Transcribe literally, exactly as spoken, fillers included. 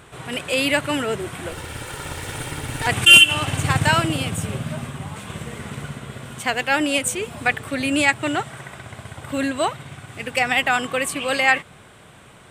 মানে এই রকম রোদ উঠলো, তার জন্য ছাতাও নিয়েছি, ছাতাটাও নিয়েছি বাট খুলিনি এখনো, খুলবো। একটু ক্যামেরাটা অন করেছি বলে আর